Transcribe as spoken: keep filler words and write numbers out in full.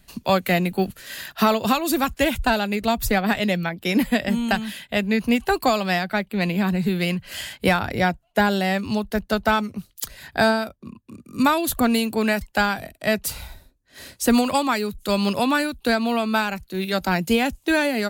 oikein niin kuin halu, halusivat tehtailla niitä lapsia vähän enemmänkin. Mm. että, että nyt niitä on kolme ja kaikki meni ihan hyvin ja, ja tälleen. Mutta tota, ö, mä uskon niin kuin, että... että se mun oma juttu on mun oma juttu ja mulla on määrätty jotain tiettyä ja